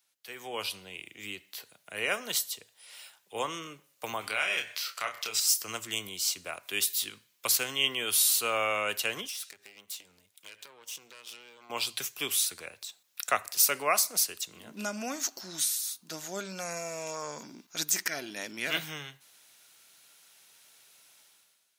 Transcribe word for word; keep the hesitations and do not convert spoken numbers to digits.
тревожный вид ревности, он помогает как-то в становлении себя. То есть по сравнению с тиранической превентивной, это очень даже может и в плюс сыграть. Как, ты согласна с этим, нет? На мой вкус, довольно радикальная мера. Угу.